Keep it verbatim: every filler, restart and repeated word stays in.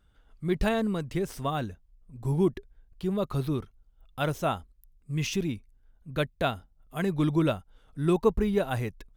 मिठायांमध्ये स्वाल, घुघुट किंवा खजूर, अरसा, मिश्री, गट्टा आणि गुलगुला लोकप्रिय आहेत.